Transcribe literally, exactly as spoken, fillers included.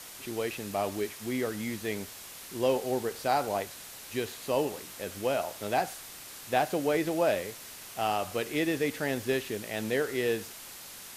situation by which we are using low orbit satellites just solely as well. Now that's that's a ways away, uh, but it is a transition, and there is